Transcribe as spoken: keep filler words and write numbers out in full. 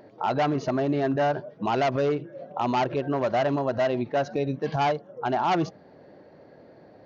આગામી સમયની અંદર માલાભાઈ આ માર્કેટનો વધારેમાં વધારે વિકાસ કઈ રીતે થાય અને આ